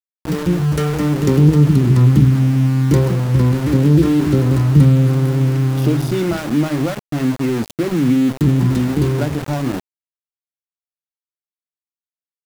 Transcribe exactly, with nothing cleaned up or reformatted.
So see, my, my right hand here is very weak, like a hammer.